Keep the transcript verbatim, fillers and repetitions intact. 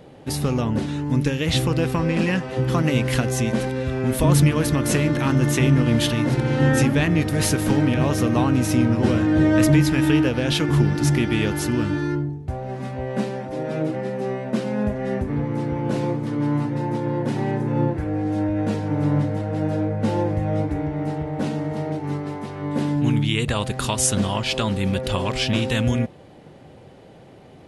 verlangen. Und der Rest von der Familie kann eh keine Zeit. Und falls wir uns mal sehen, endet es eh nur im Streit. Sie wollen nicht wissen von mir, also lasse ich sie in Ruhe. Ein bisschen mehr Frieden wäre schon cool, das gebe ich ja zu. Und wie jeder an der Kasse anstand, immer die Haare schneiden,